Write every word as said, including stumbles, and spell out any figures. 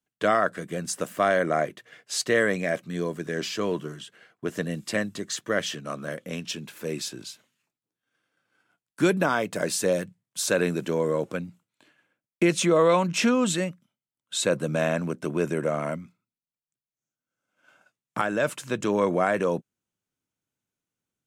dark against the firelight, staring at me over their shoulders with an intent expression on their ancient faces. "Good night," I said, setting the door open. "It's your own choosing," said the man with the withered arm. I left the door wide open